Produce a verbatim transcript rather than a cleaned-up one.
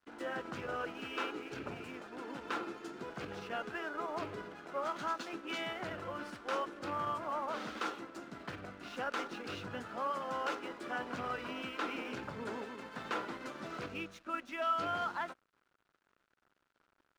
دریایی بود شب رو با همه اسبوع‌هاش، شب چشمه های تنهایی بود هیچ کجا از